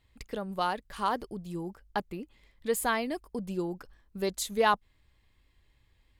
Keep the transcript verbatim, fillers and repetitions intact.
ਕ੍ਰਮਵਾਰ ਖਾਦ ਉਦਯੋਗ ਅਤੇ ਰਸਾਇਣਕ ਉਦਯੋਗ ਵਿੱਚ ਵਿਆਪਕ